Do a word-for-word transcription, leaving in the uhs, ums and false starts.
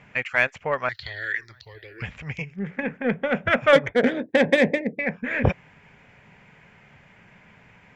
I transport my car in the portal with me. Okay.